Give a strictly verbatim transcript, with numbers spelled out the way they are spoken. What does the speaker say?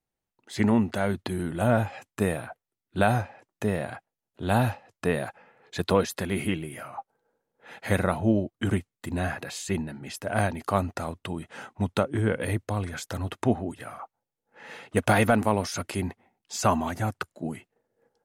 Sinun täytyy lähteä, lähteä, lähteä, se toisteli hiljaa. Herra Hu yritti nähdä sinne, mistä ääni kantautui, mutta yö ei paljastanut puhujaa. Ja päivän valossakin sama jatkui.